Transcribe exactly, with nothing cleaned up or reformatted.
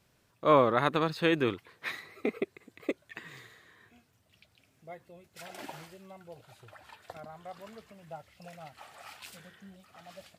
ও রাহাত আবার শহীদুল ভাই তুমি তোমার নিজের নাম বলছো আর আমরা বললে তুমি ডাক শোনো না এটা কি আমাদের